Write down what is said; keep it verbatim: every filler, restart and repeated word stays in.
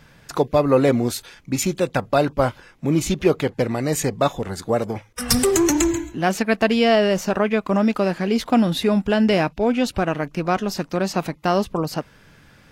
Pablo Lemus visita Tapalpa, municipio que permanece bajo resguardo. La Secretaría de Desarrollo Económico de Jalisco anunció un plan de apoyos para reactivar los sectores afectados por los ataques